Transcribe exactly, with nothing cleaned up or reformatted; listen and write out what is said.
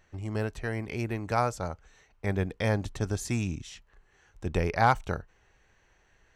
humanitarian aid in Gaza, and an end to the siege. The day after,